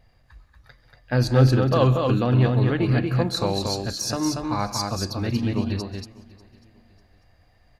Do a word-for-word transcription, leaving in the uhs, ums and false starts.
As noted above, Bologna already had consuls at some parts of its medieval history.